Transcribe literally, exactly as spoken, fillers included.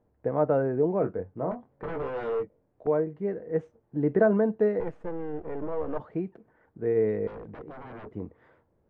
te mata de, de un golpe, ¿no? Creo que cualquier, es literalmente es el, el modo no hit de, de Evil Within.